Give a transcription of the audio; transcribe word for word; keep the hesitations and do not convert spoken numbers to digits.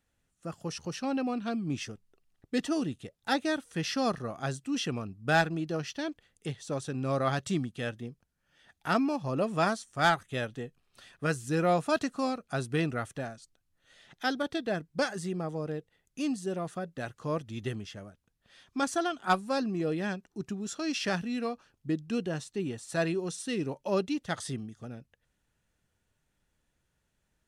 و خوشخوشانمان هم میشد، به طوری که اگر فشار را از دوشمان بر می داشتن احساس ناراحتی می کردیم. اما حالا وضع فرق کرده و ظرافت کار از بین رفته است. البته در بعضی موارد این ظرافت در کار دیده می شود. مثلا اول می آیند اتوبوس های شهری را به دو دسته سریع السیر و عادی تقسیم می کنند.